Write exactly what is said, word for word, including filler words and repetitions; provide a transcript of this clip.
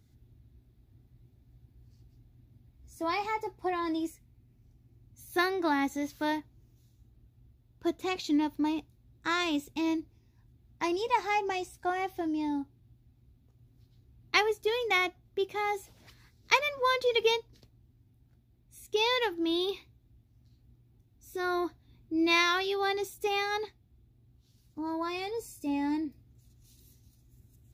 So I had to put on these sunglasses for protection of my eyes, and I need to hide my scar from you. I was doing that because I didn't want you to get scared of me. So now you understand? Oh, I understand.